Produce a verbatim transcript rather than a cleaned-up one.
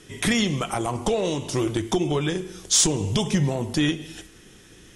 crimes à l'encontre des Congolais sont documentés